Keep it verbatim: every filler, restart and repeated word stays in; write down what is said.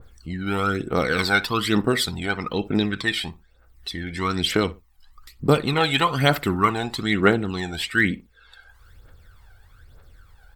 you, uh, as I told you in person, you have an open invitation to join the show. But, you know, you don't have to run into me randomly in the street.